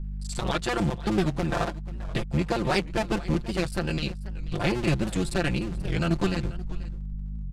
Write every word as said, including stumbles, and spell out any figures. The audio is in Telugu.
సమాచారం మొత్తం ఇవ్వకుండా టెక్నికల్ వైట్ పేపర్ పూర్తి చేస్తానని క్లయింట్ ఎదురు చూస్తారని నేను అనుకోలేదు.